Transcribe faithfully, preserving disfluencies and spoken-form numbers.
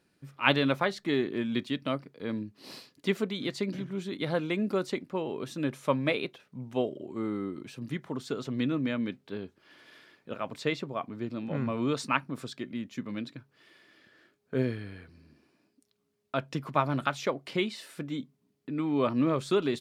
Ej, den er faktisk øh, legit nok. Øhm, det er fordi, jeg tænkte lige pludselig, jeg havde længe gået og tænkt på sådan et format, hvor, øh, som vi producerede, som mindede mere om et, øh, et rapportageprogram i virkeligheden, hvor mm. man var ude og snakke med forskellige typer mennesker. Øh, og det kunne bare være en ret sjov case, fordi nu, nu har jeg jo siddet og læst